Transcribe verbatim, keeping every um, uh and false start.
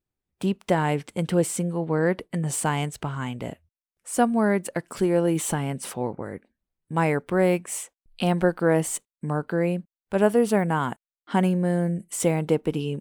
deep dived into a single word and the science behind it. Some words are clearly science forward. Myers-Briggs, ambergris, mercury, but others are not. Honeymoon, serendipity,